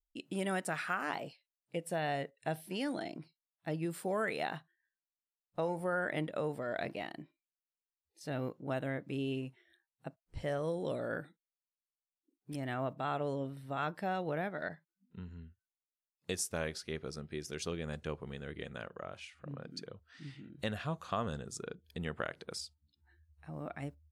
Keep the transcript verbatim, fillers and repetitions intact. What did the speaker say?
you know, it's a high. It's a, a feeling, a euphoria over and over again. So whether it be a pill or, you know, a bottle of vodka, whatever. Mm-hmm. It's that escapism piece. They're still getting that dopamine. They're getting that rush from mm-hmm. it too. Mm-hmm. And how common is it in your practice? Oh, I